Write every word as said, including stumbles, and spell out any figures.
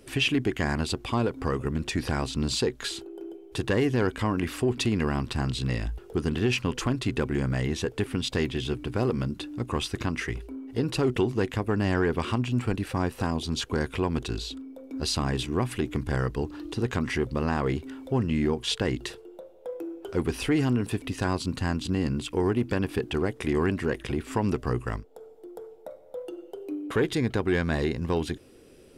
officially began as a pilot program in two thousand six. Today there are currently fourteen around Tanzania, with an additional twenty W M As at different stages of development across the country. In total, they cover an area of one hundred twenty-five thousand square kilometers, a size roughly comparable to the country of Malawi or New York State. Over three hundred fifty thousand Tanzanians already benefit directly or indirectly from the program. Creating a W M A involves